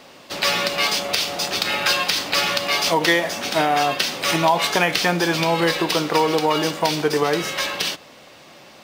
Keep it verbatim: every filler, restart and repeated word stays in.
Okay, uh, in aux connection there is no way to control the volume from the device.